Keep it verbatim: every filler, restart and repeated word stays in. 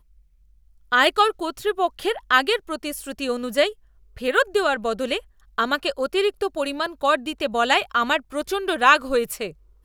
আয়কর কর্তৃপক্ষের আগের প্রতিশ্রুতি অনুযায়ী ফেরত দেওয়ার বদলে আমাকে অতিরিক্ত পরিমাণ কর দিতে বলায় আমার প্রচণ্ড রাগ হয়েছে।